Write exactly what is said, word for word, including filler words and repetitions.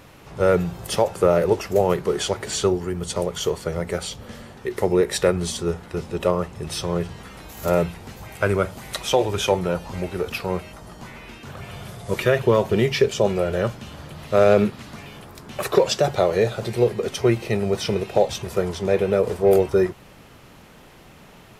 um, top there. It looks white, but it's like a silvery metallic sort of thing, I guess. It probably extends to the, the, the die inside. Um, anyway, solder this on now and we'll give it a try. Okay, well, the new chip's on there now. Um, I've cut a step out here. I did a little bit of tweaking with some of the pots and things, and made a note of all of the